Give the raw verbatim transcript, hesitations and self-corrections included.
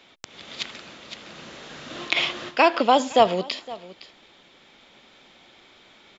как вас зовут